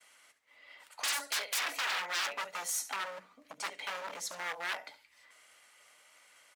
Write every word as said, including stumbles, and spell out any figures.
Of course, everything I write with this um, dip pen is more wet.